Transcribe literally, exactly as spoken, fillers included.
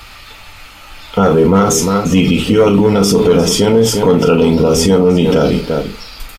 Además, dirigió algunas operaciones contra la invasión unitaria.